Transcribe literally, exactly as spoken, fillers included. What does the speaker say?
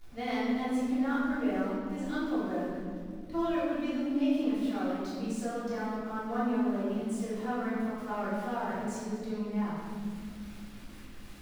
Then, as he could not prevail, his uncle wrote, told her it would be the making of Charlotte to be settled down on one young lady instead of hovering from flower to flower as he was doing now.